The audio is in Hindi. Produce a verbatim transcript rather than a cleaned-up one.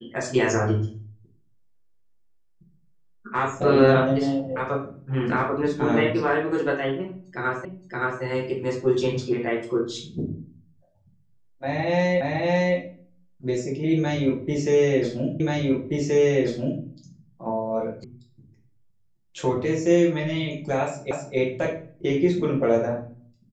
असली आजादी थी। आप अ, सही है अपने मैंने। आप अप, हम्म, आप अपने स्कूल हाँ। लाइफ के बारे में कुछ बताइए। कहाँ से कहाँ से है, कितने स्कूल चेंज किए, टाइप्स कुछ। मैं मैं बेसिकली मैं यूपी से हूँ मैं यूपी से हूँ। और छोटे से मैंने क्लास एट तक एक ही स्कूल में पढ़ा था।